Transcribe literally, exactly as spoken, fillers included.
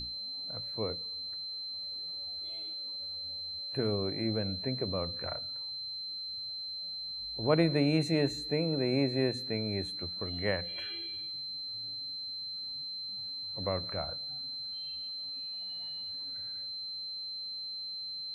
effort to even think about God. What is the easiest thing? The easiest thing is to forget about God.